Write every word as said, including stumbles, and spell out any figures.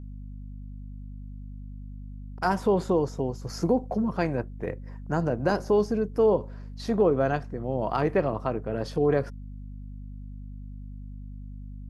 あ、そうそうそうそう、すごく細かいんだって。なんだ、だ、そうすると、主語を言わなくても相手がわかるから省略